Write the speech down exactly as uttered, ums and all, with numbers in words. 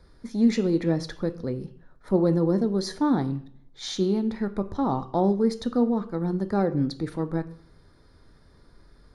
usually dressed quickly, for when the weather was fine, she and her papa always took a walk around the gardens before breakfast.